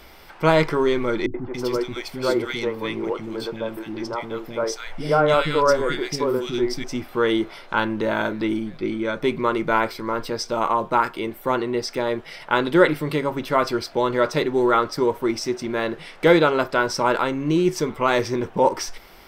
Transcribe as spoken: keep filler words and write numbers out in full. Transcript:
Player career mode is just the most frustrating thing when you're watching an event and just do nothing. So, Yaya Toure, Fulham City free, and uh, the the uh, big money bags from Manchester are back in front in this game. And directly from kickoff, we try to respond here. I take the ball around two or three City men, go down the left hand side. I need some players in the box.